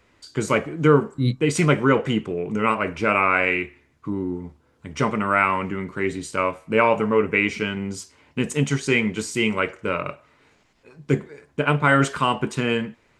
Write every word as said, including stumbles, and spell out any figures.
Because like they're Y- they seem like real people. They're not like Jedi who like jumping around doing crazy stuff. They all have their motivations. And it's interesting just seeing like the the the Empire's competent.